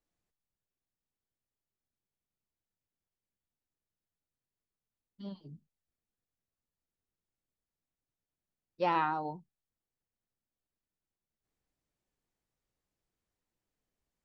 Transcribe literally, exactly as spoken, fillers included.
อืมยาว